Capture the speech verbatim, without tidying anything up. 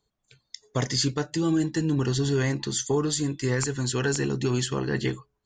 Participa activamente en numerosos eventos, foros y entidades defensoras del audiovisual gallego.